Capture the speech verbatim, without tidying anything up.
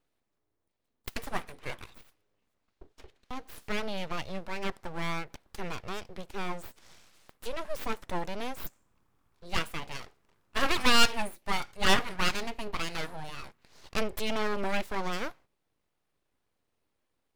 It's about commitment. It's funny that you bring up the word commitment because do you know who Seth Godin is? Yes, I do. I haven't read his book. Yeah, I haven't read anything, but I know who he is. And do you know Maury Forleo?